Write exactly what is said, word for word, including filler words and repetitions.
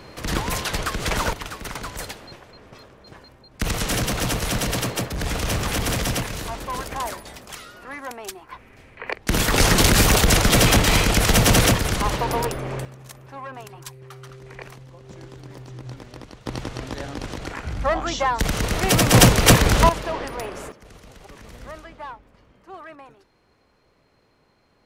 Friendly down. Three remaining. Hostile erased. Friendly down. Two remaining.